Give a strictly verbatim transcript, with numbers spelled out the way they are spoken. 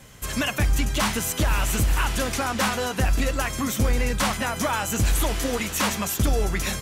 Matter of fact, he got disguises. I done climbed out of that pit like Bruce Wayne in Dark Knight Rises. So forty tells my story.